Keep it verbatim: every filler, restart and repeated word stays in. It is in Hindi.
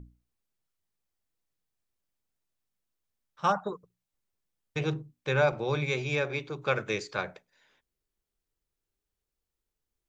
हाँ तो देखो, तेरा गोल यही है अभी, तो कर दे स्टार्ट।